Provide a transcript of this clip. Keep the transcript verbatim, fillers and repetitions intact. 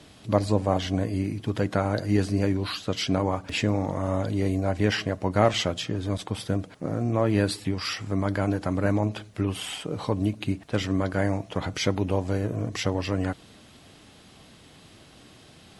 bardzo ważne i tutaj ta jezdnia już zaczynała się jej nawierzchnia pogarszać, w związku z tym no jest już wymagany tam remont, plus chodniki też wymagają trochę przebudowy, przełożenia.